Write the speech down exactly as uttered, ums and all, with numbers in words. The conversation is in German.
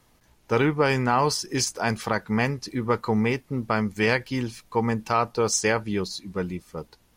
Darüber hinaus ist ein Fragment über Kometen beim Vergil-Kommentator Servius überliefert.